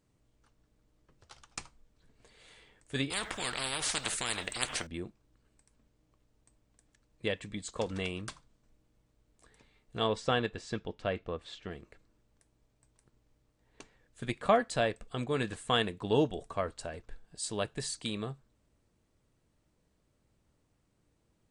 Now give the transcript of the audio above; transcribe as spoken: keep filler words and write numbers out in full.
For the airport, I'll also define an attribute. The attribute's called name. And I'll assign it the simple type of string. For the card type, I'm going to define a global card type. I select the schema.